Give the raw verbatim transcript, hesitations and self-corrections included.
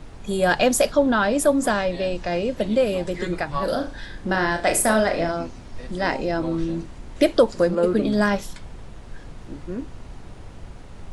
thì ờ, em sẽ không nói rông dài về cái vấn đề về tình cảm nữa, mà tại sao lại ờ, lại ờm, tiếp tục với Queen in Life.